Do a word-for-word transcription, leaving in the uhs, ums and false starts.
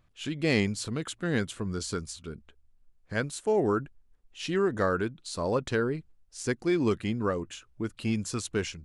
She gained some experience from this incident. Henceforward, she regarded solitary, sickly-looking Roach with keen suspicion.